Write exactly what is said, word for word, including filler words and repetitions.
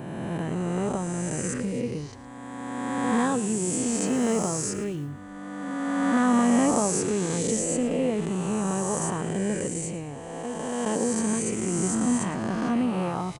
Okay. Now you see my mobile screen. Now my mobile screen, I just simply open here my WhatsApp and look at this here. Automatically this contact are coming here after